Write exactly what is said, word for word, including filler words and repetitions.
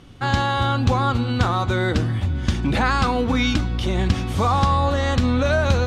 one another and how we can fall in love.